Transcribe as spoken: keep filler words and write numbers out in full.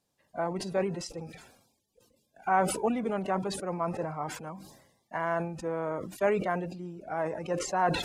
uh, which is very distinctive. I've only been on campus for a month and a half now, and uh, very candidly, I, I get sad